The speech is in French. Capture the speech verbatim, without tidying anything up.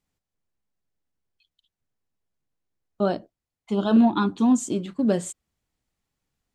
Ouais, c'est vraiment intense et du coup, bah,